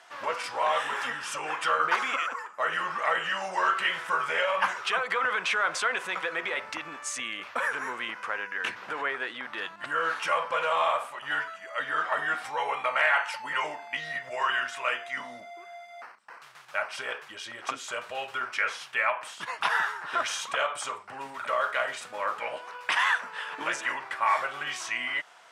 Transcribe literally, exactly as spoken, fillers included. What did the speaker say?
What's wrong with you, soldier? Maybe... Are you are you working for them? Governor Ventura, I'm starting to think that maybe I didn't see the movie Predator the way that you did. You're jumping off. You're you're are you throwing the match? We don't need warriors like you. That's it. You see, it's a simple. They're just steps. They're steps of blue dark ice marble, like you'd commonly see